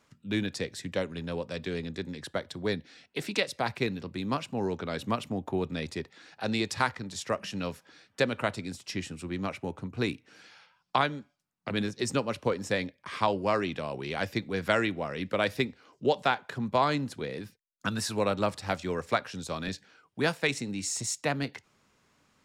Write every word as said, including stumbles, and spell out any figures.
lunatics who don't really know what they're doing and didn't expect to win. If he gets back in, it'll be much more organised, much more coordinated, and the attack and destruction of democratic institutions will be much more complete. I'm, I mean, it's not much point in saying how worried are we. I think we're very worried, but I think what that combines with, and this is what I'd love to have your reflections on, is we are facing these systemic